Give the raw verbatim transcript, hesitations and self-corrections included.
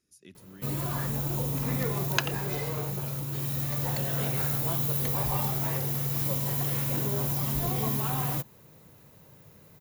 It's, it's really.